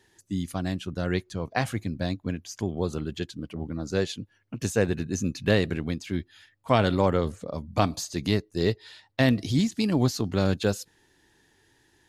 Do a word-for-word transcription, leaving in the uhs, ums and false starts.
the financial director of African Bank when it still was a legitimate organization. Not to say that it isn't today, but it went through quite a lot of, of bumps to get there. And he's been a whistleblower just